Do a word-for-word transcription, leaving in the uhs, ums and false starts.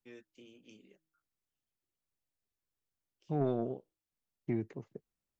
キューティーイー でやっそう、優等生。